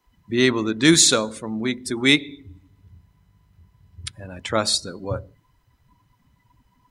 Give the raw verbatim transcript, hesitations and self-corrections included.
be able to do so from week to week. And I trust that what